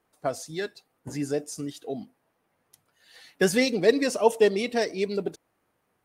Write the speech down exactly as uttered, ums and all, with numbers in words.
passiert, sie setzen nicht um. Deswegen, wenn wir es auf der Metaebene betrachten,